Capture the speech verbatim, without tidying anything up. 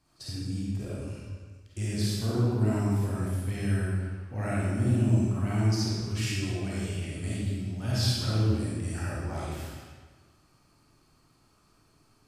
to meet them. It is fertile ground for an affair, or at a minimum, grounds to push you away and make you less relevant in her life.